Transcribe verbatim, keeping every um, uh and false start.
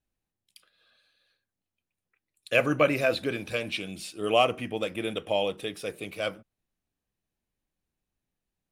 everybody has good intentions. There are a lot of people that get into politics, I think, have